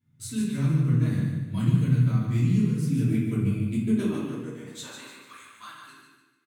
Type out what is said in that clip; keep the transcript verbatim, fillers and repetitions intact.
பஸ்ல டிராவல் பண்ண மணிக்கணக்கா பெரிய வரிசையில வெயிட் பண்ணி டிக்கெட்டை வாங்குறத நினைச்சாலே பயமா இருக்கு.